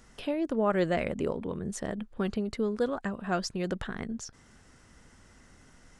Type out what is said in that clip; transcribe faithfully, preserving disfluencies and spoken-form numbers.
"Carry the water there," the old woman said, pointing to a little outhouse near the pines.